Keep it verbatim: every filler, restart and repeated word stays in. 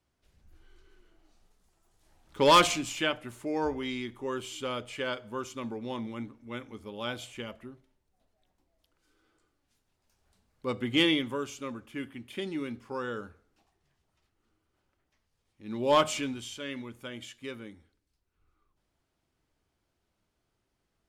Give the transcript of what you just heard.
Colossians chapter four, we, of course, uh, chat, verse number one went, went with the last chapter. But beginning in verse number two, continue in prayer, and watching the same with thanksgiving.